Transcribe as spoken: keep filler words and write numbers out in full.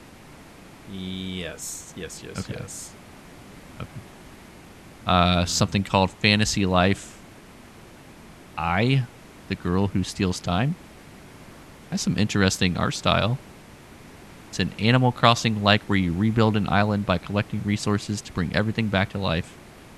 Yes, yes, yes, okay. yes. Okay. Uh, something called Fantasy Life. I, the Girl Who Steals Time. That's some interesting art style. It's an Animal Crossing-like where you rebuild an island by collecting resources to bring everything back to life.